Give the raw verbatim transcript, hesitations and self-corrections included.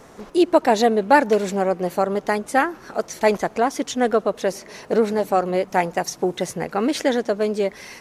I pokażemy bardzo różnorodne formy tańca, od tańca klasycznego poprzez różne formy tańca współczesnego. Myślę, że to będzie